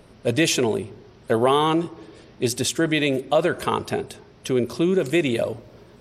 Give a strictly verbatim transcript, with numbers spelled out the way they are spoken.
Additionally, Iran is distributing other content to include a video